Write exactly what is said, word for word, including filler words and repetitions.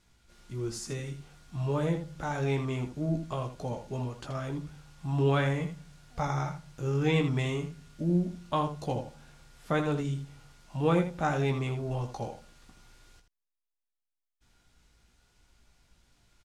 You will say, moins pas aimer ou encore. One more time. Moins pas aimer ou encore. Finally, moins pas aimer ou encore.